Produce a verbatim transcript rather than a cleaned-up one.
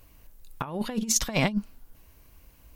afregistrering